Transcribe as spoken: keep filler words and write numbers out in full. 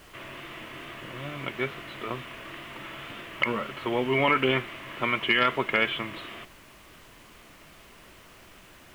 And I guess it's done. Alright, so what we want to do, come into your applications,